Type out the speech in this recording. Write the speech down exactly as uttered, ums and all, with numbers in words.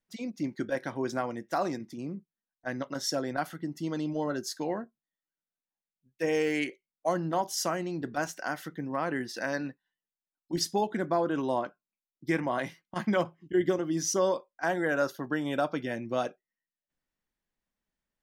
team, Team Quebecajo is now an Italian team and not necessarily an African team anymore at its core. They are not signing the best African riders, and we've spoken about it a lot. Girmay, I know you're going to be so angry at us for bringing it up again, but